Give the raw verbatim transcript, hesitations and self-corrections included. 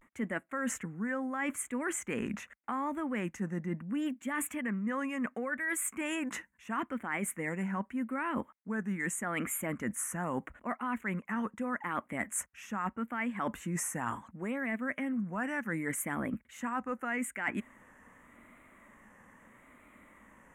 to the first real-life store stage, all the way to the did we just hit a million orders stage. Shopify's there to help you grow. Whether you're selling scented soap or offering outdoor outfits, Shopify helps you sell. Wherever and whatever you're selling, Shopify's got you.